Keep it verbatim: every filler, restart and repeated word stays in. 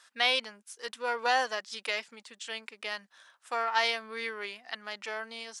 Maidens, it were well that ye gave me to drink again, for I am weary, and my journey is